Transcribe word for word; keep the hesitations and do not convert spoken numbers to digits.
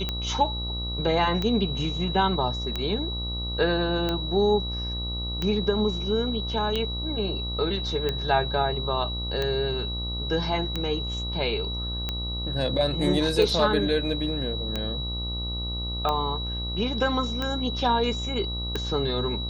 Çok beğendiğim bir diziden bahsedeyim. Eee, bu Bir Damızlığın Hikâyesi mi? Öyle çevirdiler galiba. Eee, The Handmaid's Tale. He, ben İngilizce Muhteşem. tabirlerini bilmiyorum ya. Aa, Bir Damızlığın Hikâyesi sanıyorum